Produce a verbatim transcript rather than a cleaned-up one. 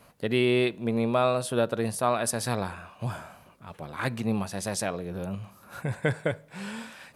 Jadi minimal sudah terinstall S S L lah. Wah, apalagi nih Mas S S L gitu kan.